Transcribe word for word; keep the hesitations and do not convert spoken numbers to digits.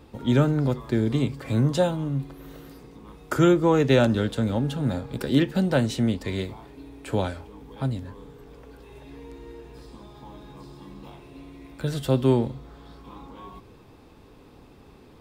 이런 것들이 굉장히 그거에 대한 열정이 엄청나요. 그러니까 일편단심이 되게 좋아요, 환희는. 그래서 저도